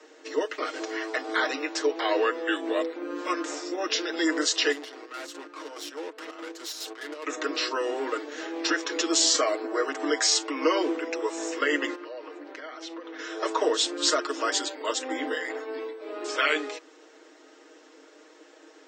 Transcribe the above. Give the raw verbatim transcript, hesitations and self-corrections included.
your planet and adding it to our new one. Unfortunately, this change in mass will cause your planet to spin out of control and drift into the sun, where it will explode into a flaming ball of gas. But, of course, sacrifices must be made. Thank you.